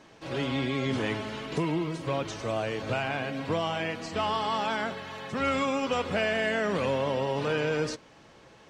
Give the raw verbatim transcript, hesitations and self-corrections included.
Gleaming, whose broad stripe and bright star through the perilous